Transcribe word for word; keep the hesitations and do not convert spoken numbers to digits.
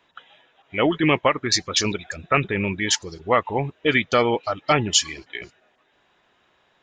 La última participación del cantante en un disco de Guaco, editado al año siguiente.